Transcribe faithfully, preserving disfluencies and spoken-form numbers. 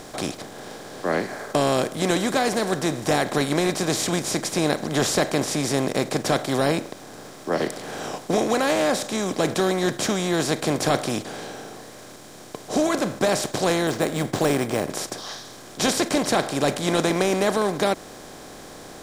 Right. Uh, you know, you guys never did that great. You made it to the Sweet sixteen your second season at Kentucky, right? Right. When I ask you, like during your two years at Kentucky, who are the best players that you played against? Just at Kentucky, like, you know, they may never have got